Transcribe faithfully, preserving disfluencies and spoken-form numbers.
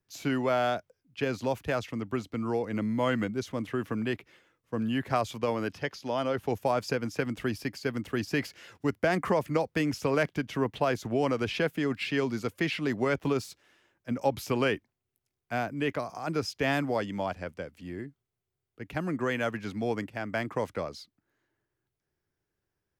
to uh, Jez Lofthouse from the Brisbane Roar in a moment. This one through from Nick from Newcastle, though, on the text line, oh four five seven, seven three six, seven three six. With Bancroft not being selected to replace Warner, the Sheffield Shield is officially worthless and obsolete. Uh, Nick, I understand why you might have that view, but Cameron Green averages more than Cam Bancroft does.